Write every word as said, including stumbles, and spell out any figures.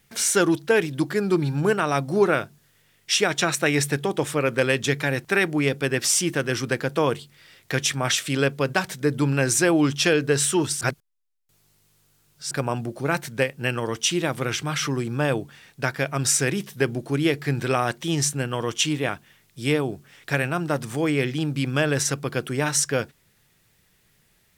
sărutări ducându-mi mâna la gură. Și aceasta este tot o fără de lege care trebuie pedepsită de judecători, căci m-aș fi lepădat de Dumnezeul cel de sus, că m-am bucurat de nenorocirea vrăjmașului meu, dacă am sărit de bucurie când l-a atins nenorocirea, eu, care n-am dat voie limbii mele să păcătuiască,